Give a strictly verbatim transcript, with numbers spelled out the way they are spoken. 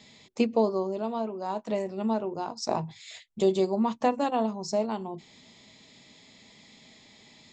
tipo dos de la madrugada, tres de la madrugada, o sea, yo llego más tardar a las once de la noche.